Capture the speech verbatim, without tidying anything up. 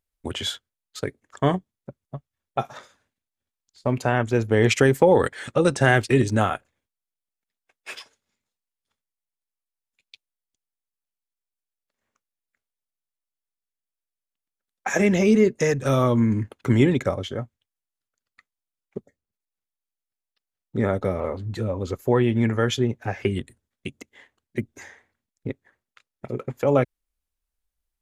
which is it's like, huh? Uh, Sometimes that's very straightforward. Other times it is not. I didn't hate it at um community college though. You know, like uh, uh was a four year university. I hated it. It- it- yeah, I I felt like